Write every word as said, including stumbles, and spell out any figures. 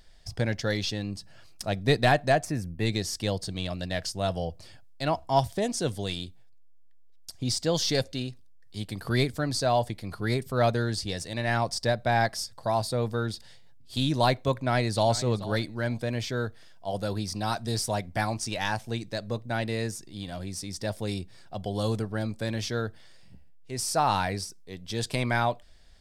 his penetrations, like th- that, that's his biggest skill to me on the next level. And offensively, he's still shifty. He can create for himself. He can create for others. He has in and out, step backs, crossovers. He, like Bouknight, is also a great rim finisher, although he's not this like bouncy athlete that Bouknight is. You know, he's he's definitely a below the rim finisher. His size, it just came out